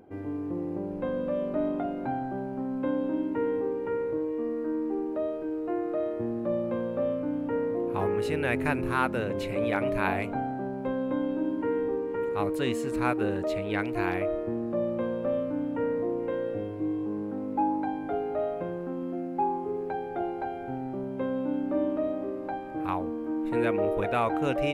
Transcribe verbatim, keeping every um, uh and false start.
好，我们先来看它的前阳台。好，这里是它的前阳台。好，现在我们回到客厅。